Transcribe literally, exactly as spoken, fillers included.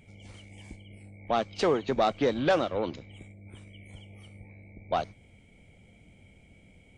പച്ച ഒഴിച്ച് ബാക്കി എല്ലാ നിറവും ഉണ്ട്.